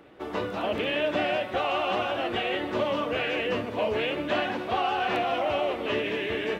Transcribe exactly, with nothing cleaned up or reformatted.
Out here they got a name for rain, for wind and fire only.